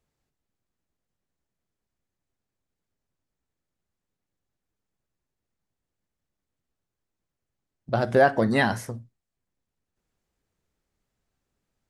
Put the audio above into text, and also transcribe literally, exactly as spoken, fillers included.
Vas a te dar coñazo.